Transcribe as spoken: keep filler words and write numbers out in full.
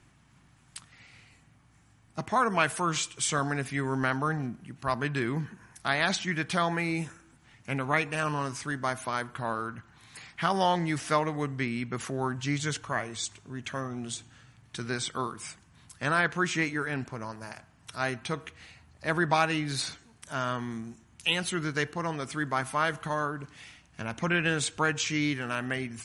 A part of my first sermon, if you remember, and you probably do, I asked you to tell me and to write down on a three by five card how long you felt it would be before Jesus Christ returns to this earth. And I appreciate your input on that. I took everybody's um, answer that they put on the three by five card, and I put it in a spreadsheet, and I made